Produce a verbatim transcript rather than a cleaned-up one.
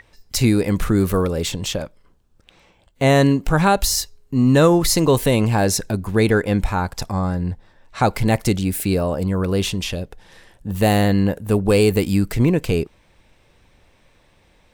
to improve a relationship. And perhaps no single thing has a greater impact on how connected you feel in your relationship than the way that you communicate.